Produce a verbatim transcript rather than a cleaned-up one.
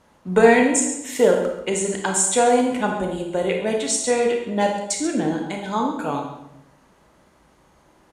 Burns Philp is an Australian company, but it registered Neptuna in Hong Kong.